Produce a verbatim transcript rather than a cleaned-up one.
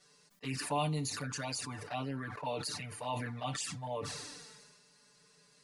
These findings contrast with other reports involving much more.